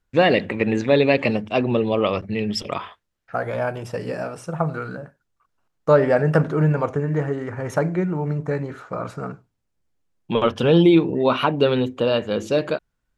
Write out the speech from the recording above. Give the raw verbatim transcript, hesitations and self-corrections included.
ذلك بالنسبة لي بقى كانت أجمل مرة أو اتنين بصراحة. حاجة يعني سيئة بس الحمد لله. طيب يعني انت بتقول ان مارتينيلي هي... هيسجل، ومين تاني في ارسنال؟ مارتينيلي وحد من الثلاثة، ساكا